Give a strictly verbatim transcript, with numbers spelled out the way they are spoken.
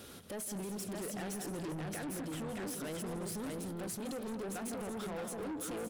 dass die Lebensmittel erst über den ganzen Globus reisen müssen, was wiederum den Wasserverbrauch und C O